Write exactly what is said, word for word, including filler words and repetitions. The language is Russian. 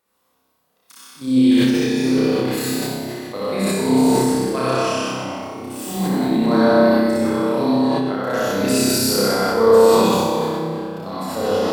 И сделаю подписку, платишь сумму минимальную, и потом каждый месяц